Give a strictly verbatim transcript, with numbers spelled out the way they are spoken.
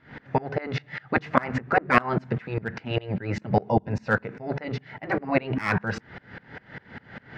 voltage, which finds a good balance between retaining reasonable open circuit voltage and avoiding adverse